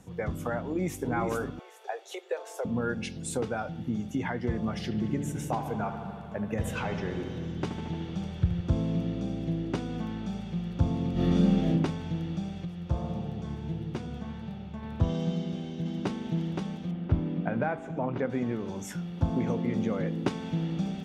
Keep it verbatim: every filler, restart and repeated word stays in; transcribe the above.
them for at least an hour and keep them submerged so that the dehydrated mushroom begins to soften up and gets hydrated. And that's longevity noodles. We hope you enjoy it.